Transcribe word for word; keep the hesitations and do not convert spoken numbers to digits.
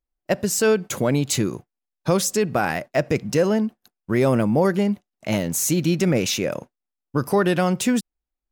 Episode twenty-two, hosted by Epic Dylan, Riona Morgan, and C D Damasio. Recorded on Tuesday.